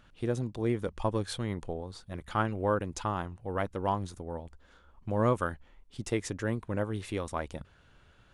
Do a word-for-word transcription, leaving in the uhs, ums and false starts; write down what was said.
He doesn't believe that public swimming pools and a kind word in time will right the wrongs of the world. Moreover, he takes a drink whenever he feels like it.